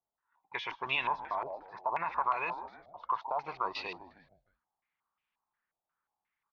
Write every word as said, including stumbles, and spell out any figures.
que sostenien els pals estaven aferrades als costats del vaixell.